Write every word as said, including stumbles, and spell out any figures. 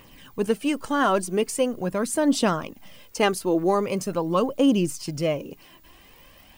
with a few clouds mixing with our sunshine. Temps will warm into the low eighties today.